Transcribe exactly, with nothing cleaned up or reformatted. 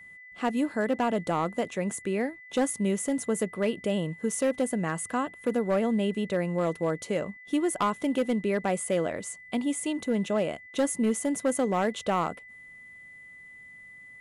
Have you heard about a dog that drinks beer? Just Nuisance was a Great Dane who served as a mascot for the Royal Navy during World War Two. He was often given beer by sailors, and he seemed to enjoy it. Just Nuisance was a large dog,